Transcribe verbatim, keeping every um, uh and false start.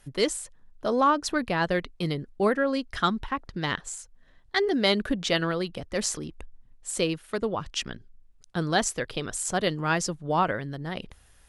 This, the logs were gathered in an orderly, compact mass, and the men could generally get their sleep, save for the watchman, unless there came a sudden rise of water in the night.